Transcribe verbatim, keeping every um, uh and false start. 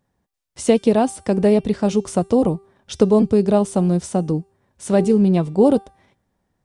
Всякий раз, когда я прихожу к Сатору, чтобы он поиграл со мной в саду, сводил меня в город